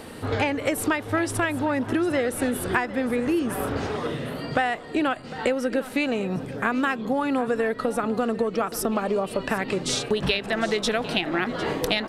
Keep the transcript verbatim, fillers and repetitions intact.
And it's my first time going through there since I've been released. But, you know, it was a good feeling. I'm not going over there because I'm going to go drop somebody off a package. We gave them a digital camera, and